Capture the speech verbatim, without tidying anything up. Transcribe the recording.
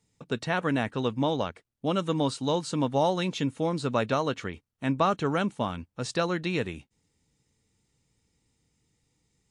the tabernacle of Moloch, one of the most loathsome of all ancient forms of idolatry, and bowed to Remphan, a stellar deity.